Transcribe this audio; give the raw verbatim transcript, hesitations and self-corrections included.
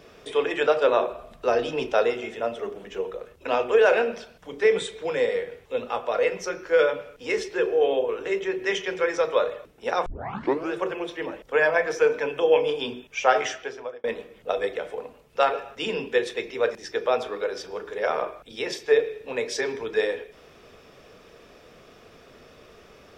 Este o lege dată la, la limita legii finanțelor publice locale. În al doilea rând, putem spune în aparență că este o lege descentralizatoare. Ea de foarte mulți primari. Părerea mea că, că în două mii șaisprezece se va reveni la vechea formă. Dar din perspectiva discrepanțelor care se vor crea, este un exemplu de